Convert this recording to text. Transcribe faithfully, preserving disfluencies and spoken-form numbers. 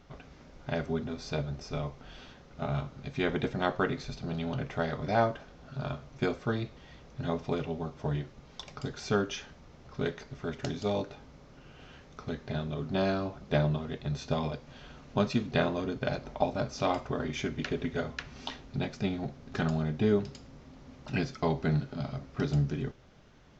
I have Windows seven, so uh, if you have a different operating system and you want to try it without, uh, feel free, and hopefully it'll work for you. Click search, click the first result, click download now, download it, install it. Once you've downloaded that, all that software, you should be good to go. The next thing you're going to want to do is open uh, Prism Video.